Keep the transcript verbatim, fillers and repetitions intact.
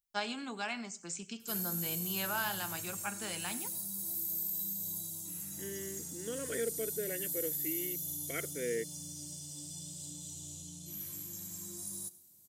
¿Hay un lugar en específico en donde nieva la mayor parte del año? Mm, no la mayor parte del año, pero sí parte de...